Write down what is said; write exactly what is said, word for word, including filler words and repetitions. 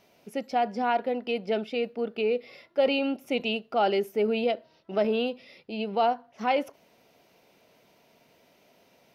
शिक्षा झारखंड के जमशेदपुर के करीम सिटी कॉलेज से हुई है। वहीं वह हाई